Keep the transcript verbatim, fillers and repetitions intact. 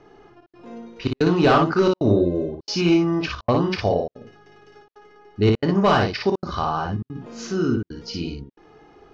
平阳歌舞新承宠，帘外春寒似锦。